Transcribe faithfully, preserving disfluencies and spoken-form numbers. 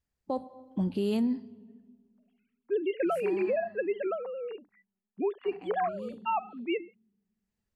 Pop mungkin bisa R and B